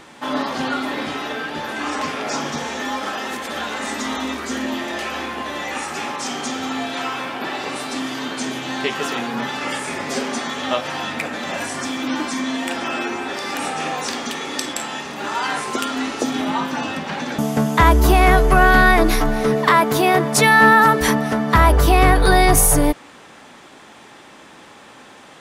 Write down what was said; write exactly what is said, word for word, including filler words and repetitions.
케이크 생긴 거. 아. I can't run, I can't jump, I can't listen.